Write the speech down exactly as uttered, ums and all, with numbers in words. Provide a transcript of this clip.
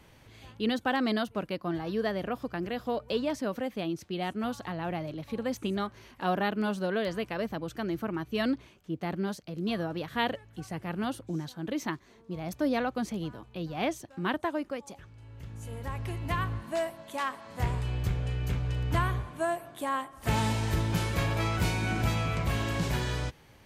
Y no es para menos porque con la ayuda de Rojo Cangrejo, ella se ofrece a inspirarnos a la hora de elegir destino, ahorrarnos dolores de cabeza buscando información, quitarnos el miedo a viajar y sacarnos una sonrisa. Mira, esto ya lo ha conseguido. Ella es Marta Goicoechea.